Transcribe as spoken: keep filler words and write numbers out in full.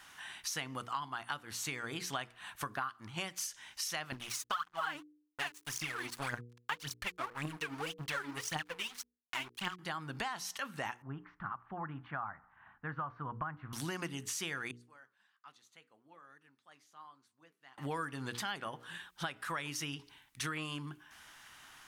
Same with all my other series, like Forgotten Hits, seventies Spotlight. That's the series where I just pick a random week during the seventies and count down the best of that week's top forty chart. There's also a bunch of limited series where I'll just take a word and play songs with that word in the title, like Crazy, Dream,